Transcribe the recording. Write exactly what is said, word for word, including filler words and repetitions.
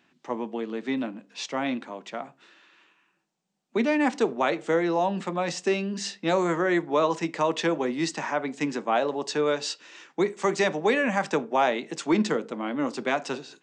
probably live in an Australian culture, we don't have to wait very long for most things. You know, we're a very wealthy culture. We're used to having things available to us. We, for example, we don't have to wait. It's winter at the moment, or it's about to